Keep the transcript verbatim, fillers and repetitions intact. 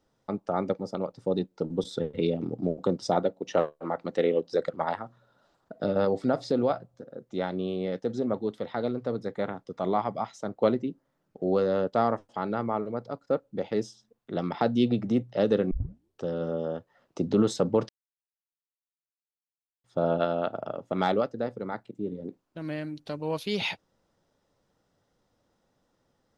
انت عندك مثلا وقت فاضي تبص، هي ممكن تساعدك وتشارك معاك ماتيريال وتذاكر معاها. آه، وفي نفس الوقت يعني تبذل مجهود في الحاجة اللي انت بتذاكرها، تطلعها بأحسن كواليتي وتعرف عنها معلومات أكتر، بحيث لما حد يجي جديد قادر ان ت- تديله السبورت. ف... فمع الوقت ده هيفرق معاك كتير يعني. تمام. طب هو في ح-